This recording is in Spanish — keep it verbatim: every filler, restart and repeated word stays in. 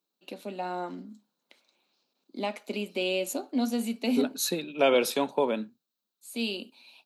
que fue la, la actriz de eso. No sé si te... La, sí, la versión joven. Sí,